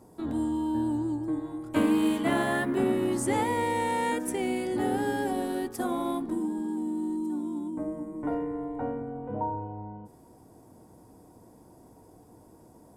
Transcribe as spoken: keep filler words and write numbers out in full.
Et la musette et le tambour.